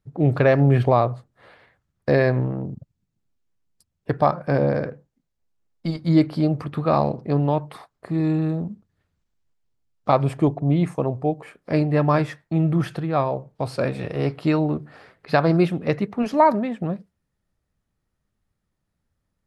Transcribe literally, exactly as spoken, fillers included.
um creme gelado. Hum, epá, eh, e, e aqui em Portugal eu noto que, pá, dos que eu comi, foram poucos, ainda é mais industrial. Ou seja, é aquele que já vem mesmo, é tipo um gelado mesmo, não é?